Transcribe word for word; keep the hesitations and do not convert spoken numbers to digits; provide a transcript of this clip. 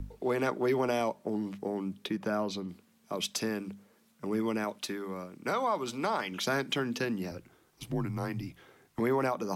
When we went out on, on two thousand, I was ten, and we went out to, uh, no, I was nine, because I hadn't turned ten yet. I was born in ninety. And we went out to the